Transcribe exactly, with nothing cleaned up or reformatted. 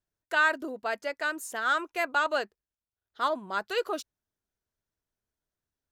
Car धुवपाचें काम सामकें बाबत. हांव मातूय खोशी ना.